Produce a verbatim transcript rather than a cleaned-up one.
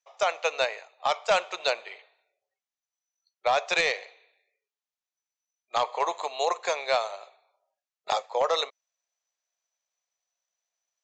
అత్త అంటుంది అత్త అంటుందండి, రాత్రే నా కొడుకు మూర్ఖంగా నా కోడలు